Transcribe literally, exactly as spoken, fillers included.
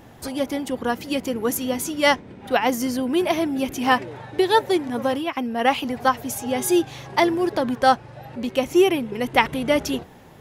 جغرافية وسياسية تعزز من أهميتها بغض النظر عن مراحل الضعف السياسي المرتبطة بكثير من التعقيدات